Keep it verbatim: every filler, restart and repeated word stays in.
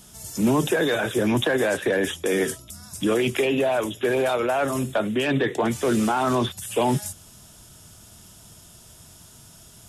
Muchas gracias, muchas gracias. Este, yo vi que ella, ustedes hablaron también de cuántos hermanos son.